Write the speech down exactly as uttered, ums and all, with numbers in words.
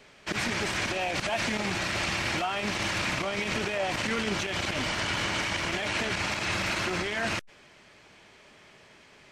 This is the, the vacuum line going into the fuel injection, connected to here.